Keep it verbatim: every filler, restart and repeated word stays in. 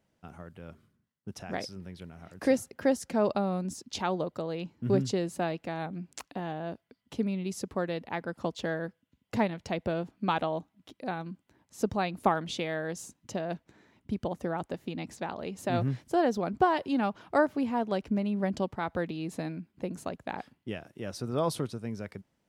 not hard to, the taxes right. and things are not hard. Chris so. Chris co-owns Chow Locally, mm-hmm. which is like um, a community-supported agriculture kind of type of model, um, supplying farm shares to people throughout the Phoenix Valley. So, mm-hmm. so that is one. But, you know, or if we had like mini rental properties and things like that. Yeah. Yeah. So there's all sorts of things that could